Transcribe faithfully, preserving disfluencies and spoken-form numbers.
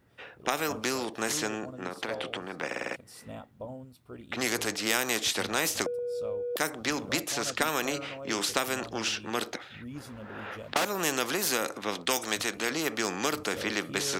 Павел бил отнесен на третото небе. Книгата Деяния четиринайсета как бил бит с камъни и оставен уж мъртъв. Павел не навлиза в догмите дали е бил мъртъв или без